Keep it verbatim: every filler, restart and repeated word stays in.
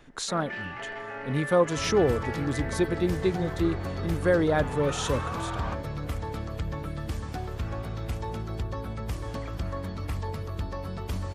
excitement, and he felt assured that he was exhibiting dignity in very adverse circumstances.